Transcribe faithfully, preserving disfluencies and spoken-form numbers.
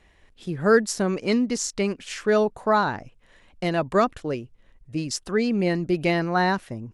He heard some indistinct shrill cry, and abruptly these three men began laughing.